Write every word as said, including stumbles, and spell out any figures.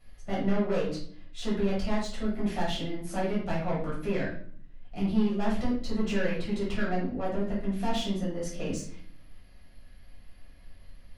that no weight should be attached to a confession incited by hope or fear, and he left it to the jury to determine whether the confessions in this case